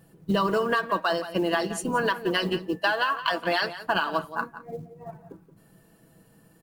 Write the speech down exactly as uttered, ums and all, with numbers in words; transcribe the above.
Logró una Copa del Generalísimo en la final disputada al Real Zaragoza.